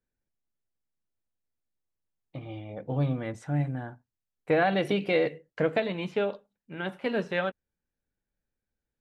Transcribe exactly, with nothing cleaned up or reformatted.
Eh, uy, me suena. Que dale, sí, que creo que al inicio no es que los llevan